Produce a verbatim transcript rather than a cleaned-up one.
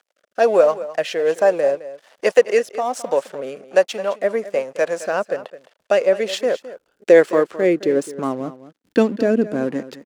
I will, as sure as I live, if it is possible for me, let you know everything that has happened, by every ship. Therefore pray, dearest Mamma, don't doubt about it.